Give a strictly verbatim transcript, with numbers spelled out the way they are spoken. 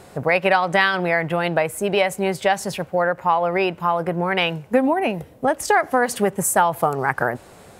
To break it all down, we are joined by C B S News Justice reporter Paula Reed. Paula, good morning. Good morning. Let's start first with the cell phone record.